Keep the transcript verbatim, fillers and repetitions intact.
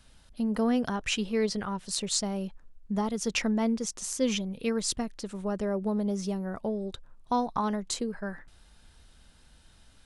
And going up, she hears an officer say, "That is a tremendous decision, irrespective of whether a woman is young or old. All honor to her."